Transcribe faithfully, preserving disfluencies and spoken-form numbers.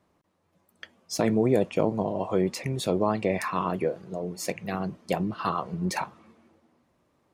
細妹約左我去清水灣嘅下洋路食晏飲下午茶